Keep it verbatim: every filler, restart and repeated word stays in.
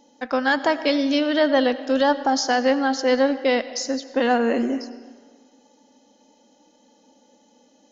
A conat aquell llibre de lectura passaren a ser el que s'espera d'elles.